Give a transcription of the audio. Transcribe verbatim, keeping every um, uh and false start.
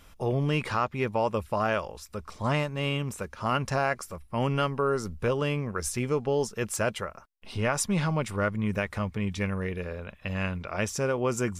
only copy of all the files, the client names, the contacts, the phone numbers, billing, receivables, et cetera. He asked me how much revenue that company generated, and I said it was exactly